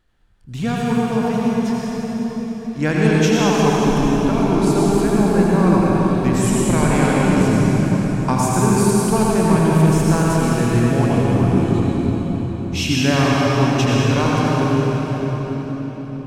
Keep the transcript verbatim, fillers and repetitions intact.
Diavolul a venit, iar el ce a făcut? Darul său fenomenal de suprarealism a strâns toate manifestațiile demonilor și le-a concentrat